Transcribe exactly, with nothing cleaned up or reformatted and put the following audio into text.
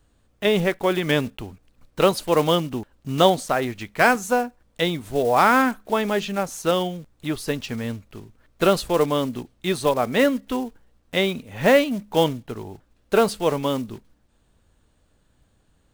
em recolhimento, transformando não sair de casa em voar com a imaginação e o sentimento, transformando isolamento em reencontro, transformando